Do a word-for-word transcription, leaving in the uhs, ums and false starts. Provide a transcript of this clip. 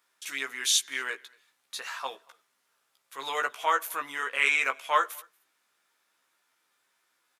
ministry of your Spirit to help. For Lord, apart from your aid, apart from